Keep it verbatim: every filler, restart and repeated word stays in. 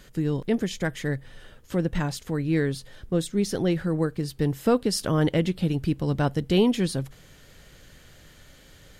fuel infrastructure for the past four years. Most recently, her work has been focused on educating people about the dangers of